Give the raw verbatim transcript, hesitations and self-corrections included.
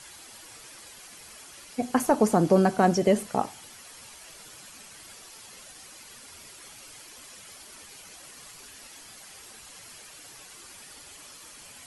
え、あさこさんどんな感じですか？